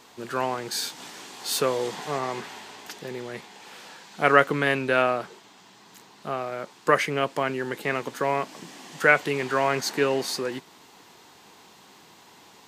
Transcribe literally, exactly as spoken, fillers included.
the drawings. So um, anyway, I'd recommend uh, uh, brushing up on your mechanical draw drafting and drawing skills so that you